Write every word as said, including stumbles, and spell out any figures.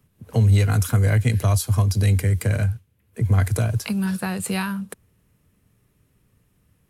om hier aan te gaan werken in plaats van gewoon te denken, ik, uh, ik maak het uit. Ik maak het uit, ja.